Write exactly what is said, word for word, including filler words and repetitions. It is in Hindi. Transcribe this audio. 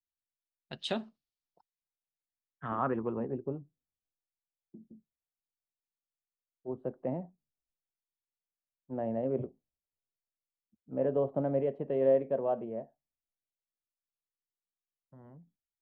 अच्छा। हाँ बिल्कुल भाई बिल्कुल। पूछ सकते हैं। नहीं नहीं बिल्कुल। मेरे दोस्तों ने मेरी अच्छी तैयारी करवा दी है। हम्म।